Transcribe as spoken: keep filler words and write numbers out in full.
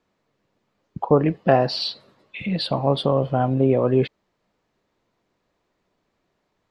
Colipas is also a family evolution.